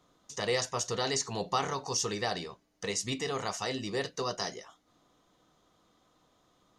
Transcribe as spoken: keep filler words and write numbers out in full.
Tareas pastorales como párroco solidario, presbítero Rafael Liberto Atalla.